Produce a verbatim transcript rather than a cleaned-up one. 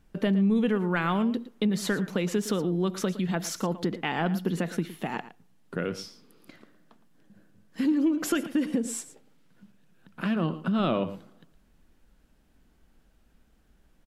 but then move it around in certain places so it looks like you have sculpted abs, but it's actually fat. Gross. And it looks like this. I don't... Oh.